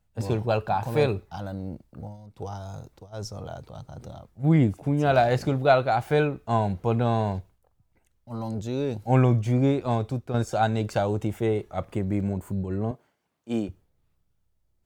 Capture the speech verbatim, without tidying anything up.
Est-ce que le bras le café? Alan, bon, trois, trois ans là, trois, quatre ans. Oui, Kounia là, est-ce que le bras le café um, pendant. En longue durée? En longue durée, en tout temps, ça a été fait après le monde football là. Et